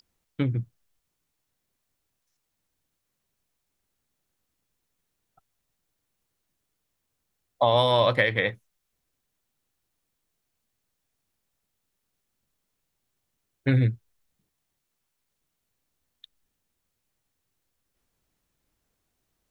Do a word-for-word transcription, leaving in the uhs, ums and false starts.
嗯哦，OK OK，嗯哼